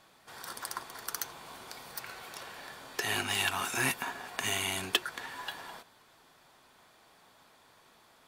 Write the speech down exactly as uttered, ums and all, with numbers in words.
down there like that, and